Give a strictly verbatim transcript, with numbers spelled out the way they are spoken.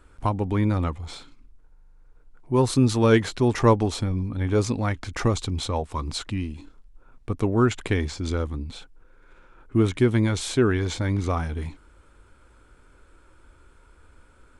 Probably none of us. Wilson's leg still troubles him, and he doesn't like to trust himself on ski. But the worst case is Evans, who is giving us serious anxiety.